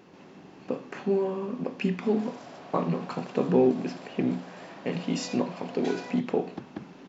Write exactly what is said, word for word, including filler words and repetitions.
But poor but people are not comfortable with him and he's not comfortable with people.